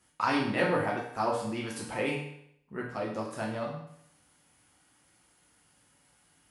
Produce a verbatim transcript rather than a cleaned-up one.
I never had a thousand livres to pay, replied D'Artagnan.